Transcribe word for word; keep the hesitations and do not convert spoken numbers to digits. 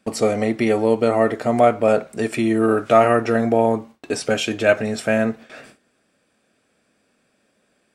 so it may be a little bit hard to come by, but if you're a diehard Dragon Ball, especially Japanese fan,